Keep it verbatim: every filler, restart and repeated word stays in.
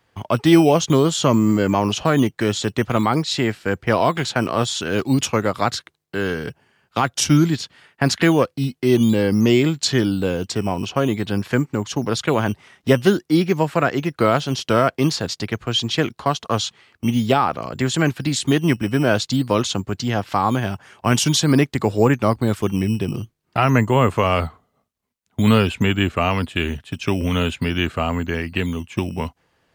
Og det er jo også noget, som Magnus Heunickes departementschef Per Ockels, han også øh, udtrykker ret, øh, ret tydeligt. Han skriver i en øh, mail til, øh, til Magnus Heunicke den femtende oktober, der skriver han: "Jeg ved ikke, hvorfor der ikke gøres en større indsats. Det kan potentielt koste os milliarder." Og det er jo simpelthen, fordi smitten jo bliver ved med at stige voldsomt på de her farme her. Og han synes simpelthen ikke, det går hurtigt nok med at få den inddæmmet. Nej, man går jo fra hundrede smittede farme til, til to hundrede smittede farme der igennem oktober.